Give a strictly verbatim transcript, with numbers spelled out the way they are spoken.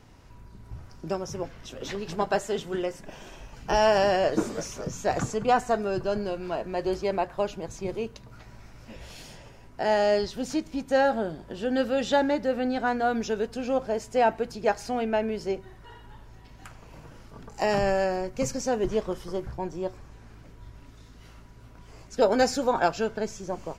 Non, c'est bon. J'ai dit que je m'en passais, je vous le laisse. Euh, c'est bien, ça me donne ma, ma deuxième accroche. Merci, Eric. Euh, je vous cite Peter. « Je ne veux jamais devenir un homme. Je veux toujours rester un petit garçon et m'amuser. Euh, » Qu'est-ce que ça veut dire, refuser de grandir? Parce qu'on a souvent... Alors, je précise encore.